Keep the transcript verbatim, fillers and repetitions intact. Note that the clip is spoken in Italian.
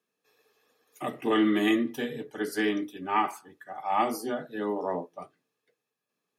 Attualmente è presente in Africa, Asia e Europa.